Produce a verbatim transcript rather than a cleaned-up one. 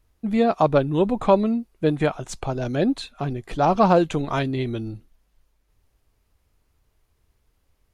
wir aber nur bekommen, wenn wir als Parlament eine klare Haltung einnehmen.